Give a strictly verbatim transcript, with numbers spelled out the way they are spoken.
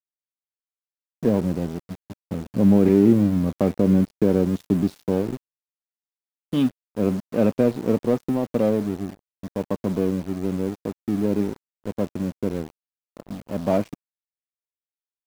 É a umidade. Eu morei em um apartamento que era no subsolo. Sim. Era, era, perto, era próximo à praia do Rio, em Copacabana, no Rio de Janeiro, só que ele era, o apartamento era abaixo